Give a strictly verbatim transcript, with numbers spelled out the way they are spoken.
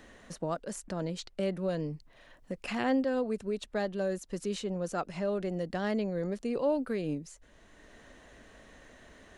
What astonished Edwin. The candour with which Bradlaugh's position was upheld in the dining room of the Orgreaves.